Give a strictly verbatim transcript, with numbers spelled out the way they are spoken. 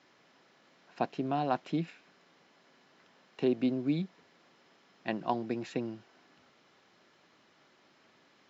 Fatimah Lateef Tay Bin Wee and Ong Beng Seng